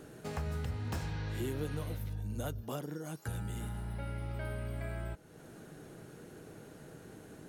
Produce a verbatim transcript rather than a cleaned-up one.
И вновь над бараками